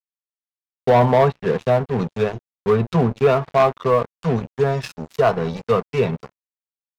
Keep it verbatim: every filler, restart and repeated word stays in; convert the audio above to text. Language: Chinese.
黄毛雪山杜鹃为杜鹃花科杜鹃属下的一个变种。